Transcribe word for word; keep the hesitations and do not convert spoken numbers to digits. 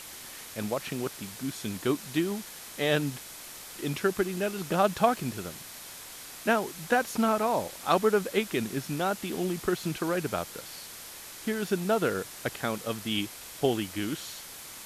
and watching what the goose and goat do, and interpreting that as God talking to them. Now, that's not all. Albert of Aiken is not the only person to write about this. Here's another account of the Holy Goose,